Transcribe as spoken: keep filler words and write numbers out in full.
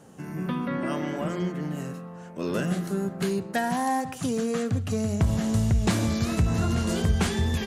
I'm wondering if we'll ever be back here again.